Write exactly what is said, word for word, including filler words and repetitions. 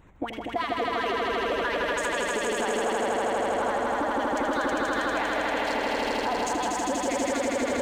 When in fact, I